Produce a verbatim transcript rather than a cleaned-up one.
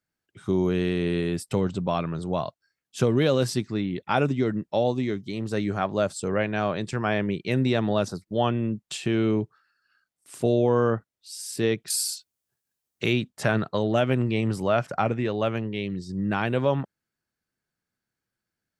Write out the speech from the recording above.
who is towards the bottom as well. So realistically, out of your all of your games that you have left, so right now Inter Miami in the M L S has one, two, four, six, eight, ten, eleven games left. Out of the eleven games, nine of them